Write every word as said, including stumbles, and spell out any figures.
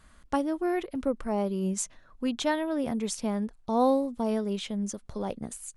By the word improprieties, we generally understand all violations of politeness.